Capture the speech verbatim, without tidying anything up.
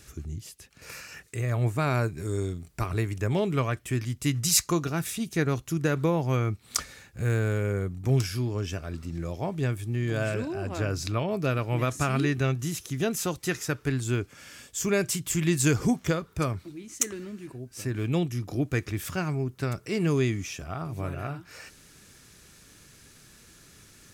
saxophonistes. Et on va euh, parler évidemment de leur actualité discographique. Alors tout d'abord, euh, euh, bonjour Géraldine Laurent, bienvenue à, à Jazzland. Alors on Merci. va parler d'un disque qui vient de sortir qui s'appelle The... sous l'intitulé The Hookup. Oui, c'est le nom du groupe. C'est le nom du groupe avec les frères Moutin et Noé Huchard, voilà. voilà.